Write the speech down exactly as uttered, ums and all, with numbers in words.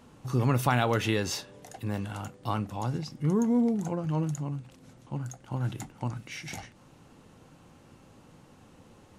I'm gonna find out where she is, and then uh, unpause this. Hold on, hold on, hold on, hold on, hold on, dude. Hold on. Shh.